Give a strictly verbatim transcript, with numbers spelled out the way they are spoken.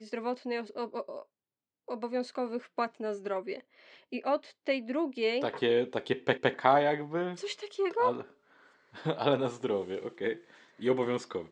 zdrowotnej, o, o, obowiązkowych wpłat na zdrowie. I od tej drugiej... Takie, takie P P K jakby? Coś takiego? Ale, ale na zdrowie, okej. Okay. I obowiązkowe.